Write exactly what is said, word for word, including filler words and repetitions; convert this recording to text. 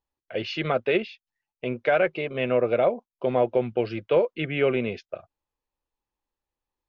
Així mateix, encara que menor grau, com a compositor i violinista.